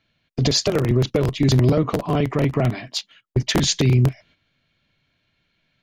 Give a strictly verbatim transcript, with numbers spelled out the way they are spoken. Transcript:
The distillery was built using local I-grade granite with two steam